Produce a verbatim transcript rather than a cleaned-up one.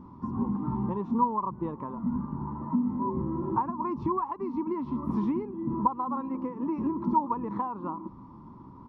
يعني شنو هو الرد ديالك على؟ انا بغيت شي واحد يجيب لي شي تسجيل بهاد الهضره اللي اللي مكتوبه اللي خارجه.